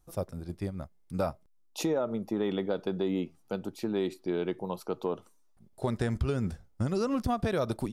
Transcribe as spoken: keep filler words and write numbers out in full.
între timp, da. Da. Ce amintiri ai legate de ei? Pentru ce le ești recunoscător? Contemplând, în, în ultima perioadă, cu